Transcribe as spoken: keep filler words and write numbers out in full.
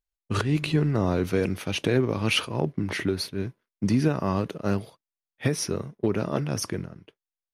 Regional werden verstellbare Schraubenschlüssel dieser Art auch Hesse oder anders genannt.